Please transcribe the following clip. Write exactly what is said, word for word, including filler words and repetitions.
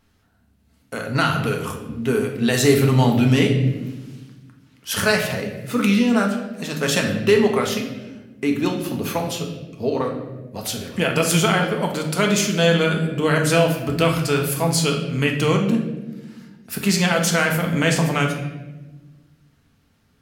uh, na de, de les événements de mai, schrijft hij verkiezingen uit. Hij zegt, wij zijn een democratie. Ik wil van de Fransen horen wat ze willen. Ja, dat is dus eigenlijk ook de traditionele, door hem zelf bedachte Franse methode. Verkiezingen uitschrijven, meestal vanuit